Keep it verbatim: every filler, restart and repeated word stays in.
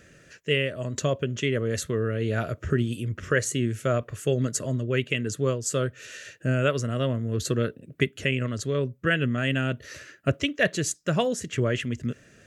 there on top, and G W S were a, a pretty impressive uh, performance on the weekend as well. So uh, that was another one we were sort of a bit keen on as well. Brendan Maynard, I think that just the whole situation with